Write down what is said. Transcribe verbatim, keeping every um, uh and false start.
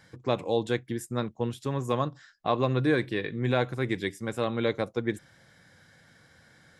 olacak gibisinden konuştuğumuz zaman ablam da diyor ki mülakata gireceksin. Mesela mülakatta bir